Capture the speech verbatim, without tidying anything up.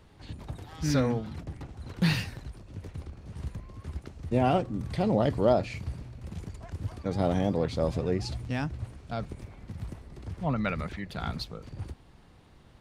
Hmm. So. Yeah, I kind of like Rush. Knows how to handle herself, at least. Yeah? I've only met him a few times, but